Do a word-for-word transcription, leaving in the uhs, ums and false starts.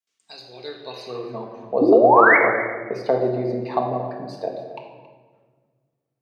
As water buffalo milk was unavailable, they started using cow milk instead.